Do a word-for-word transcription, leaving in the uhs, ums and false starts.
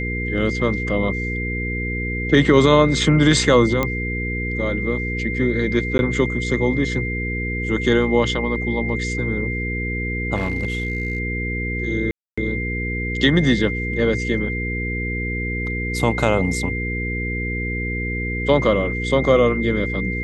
Yönetmen tamam. Peki o zaman şimdi risk alacağım galiba. Çünkü hedeflerim çok yüksek olduğu için Joker'imi bu aşamada kullanmak istemiyorum. Tamamdır. Ee, gemi diyeceğim. Evet, gemi. Son kararınız mı? Son kararım. Son kararım gemi efendim.